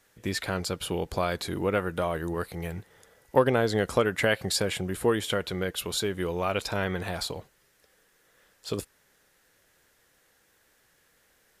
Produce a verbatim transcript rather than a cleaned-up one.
These concepts will apply to whatever D A W you're working in. Organizing a cluttered tracking session before you start to mix will save you a lot of time and hassle. So the